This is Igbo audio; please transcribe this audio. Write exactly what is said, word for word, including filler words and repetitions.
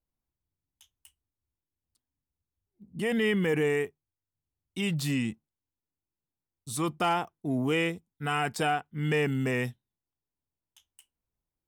Gịnị mere i ji zụta uwe na-acha mmemme?